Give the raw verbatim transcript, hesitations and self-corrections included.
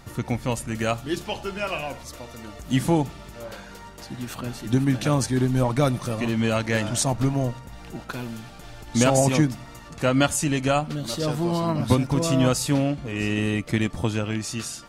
On fait confiance les gars. Mais il se porte bien la rap, il se porte bien. Il faut. Ouais. C'est du frais, c'est deux mille quinze que les meilleurs gagnent frère. Que hein. les meilleurs gagnent. Tout simplement. Au calme. Merci. Sans rancune. En tout cas, merci les gars. Merci, merci à vous. Hein, merci Bonne continuation toi. Et que les projets réussissent.